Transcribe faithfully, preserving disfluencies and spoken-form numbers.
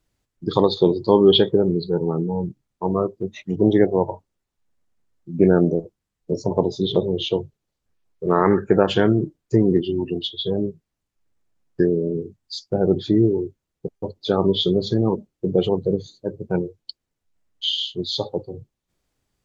دي خلاص خلصت، هو بيبقى شايف كده بالنسبة له، مع إنهم هو ما بيكونش كده طبعا الجنان ده. بس ما خلصتليش أصلا الشغل. أنا عامل كده عشان تنجز مش عشان ت- تستهبل فيه وتروح تشغل نص الناس هنا وتبقى شغل تاني في حتة تانية. مش مش صح طبعا.